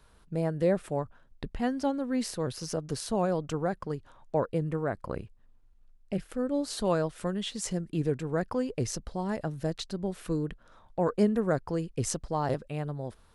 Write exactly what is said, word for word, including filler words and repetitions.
Man, therefore, depends on the resources of the soil directly or indirectly. A fertile soil furnishes him either directly a supply of vegetable food or indirectly a supply of animal